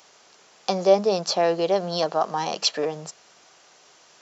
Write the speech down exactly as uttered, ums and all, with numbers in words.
and then they interrogated me about my experience